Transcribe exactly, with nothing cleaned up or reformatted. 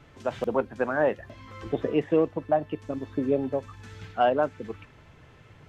las puertas de madera. Entonces ese es otro plan que estamos siguiendo adelante, porque